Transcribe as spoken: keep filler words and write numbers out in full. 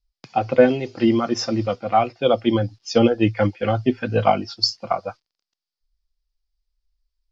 A tre anni prima risaliva peraltro la prima edizione dei Campionati federali su strada.